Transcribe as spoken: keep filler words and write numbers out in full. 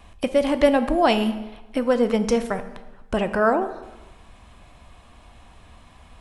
If it had been a boy, it would have been different, but a girl?